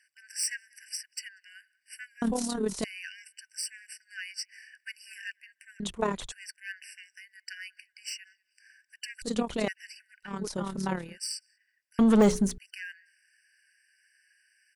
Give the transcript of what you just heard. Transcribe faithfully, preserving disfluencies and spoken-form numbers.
Four months to a day after the sorrowful night when he had been brought back to his grandfather in a dying condition, the doctor declared that he would answer for Marius. Convalescence began.